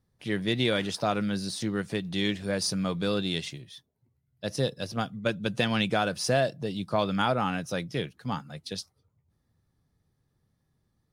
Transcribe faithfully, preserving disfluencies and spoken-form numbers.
your video, I just thought of him as a super fit dude who has some mobility issues. That's it. That's my, but, but then when he got upset that you called him out on it, it's like, dude, come on. Like, just,